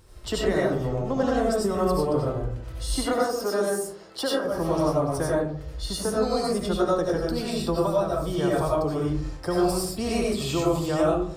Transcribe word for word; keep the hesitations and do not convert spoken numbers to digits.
Ciprian, numele meu este Ionuț Botoran și vreau să-ți urez cel mai frumos la mulți ani și să nu uiți niciodată că tu ești dovada vie a faptului că un spirit jovial